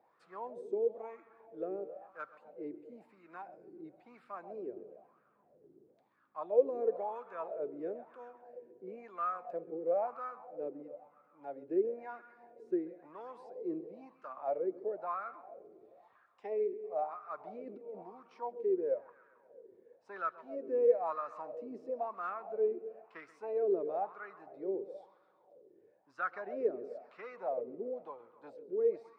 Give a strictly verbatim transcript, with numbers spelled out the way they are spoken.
sobre la Epifanía. A lo largo del evento y la temporada navideña se nos invita a recordar que ha habido mucho que ver. Se le pide a la Santísima Madre que sea la Madre de Dios. Zacarías queda mudo después